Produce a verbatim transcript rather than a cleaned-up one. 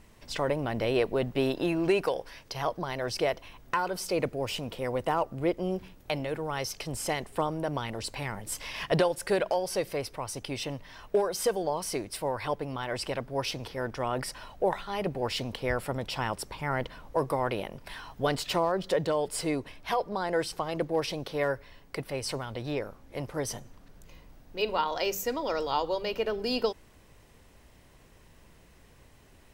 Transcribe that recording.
Starting Monday, it would be illegal to help minors get out-of-state abortion care without written and notarized consent from the minor's parents. Adults could also face prosecution or civil lawsuits for helping minors get abortion care drugs or hide abortion care from a child's parent or guardian. Once charged, adults who help minors find abortion care could face around a year in prison. Meanwhile, a similar law will make it illegal